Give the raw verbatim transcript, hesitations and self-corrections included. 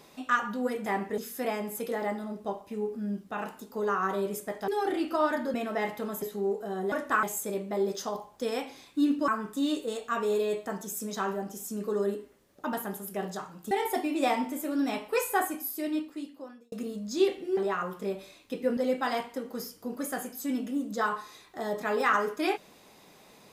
Ha due sempre differenze che la rendono un po' più mh, particolare rispetto a... Non ricordo, meno vertono sull'importanza uh, essere belle ciotte, importanti e avere tantissimi cialdi, tantissimi colori abbastanza sgargianti. La differenza più evidente secondo me è questa sezione qui con dei grigi, le altre che più delle palette con questa sezione grigia uh, tra le altre.